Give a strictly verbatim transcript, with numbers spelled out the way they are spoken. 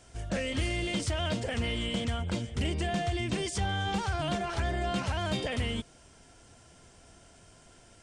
إلي لساتنينا لتالي في سارة